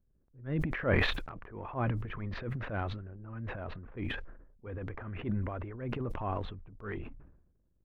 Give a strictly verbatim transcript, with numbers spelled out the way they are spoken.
They may be traced up to a height of between seven thousand and nine thousand feet, where they become hidden by the irregular piles of debris.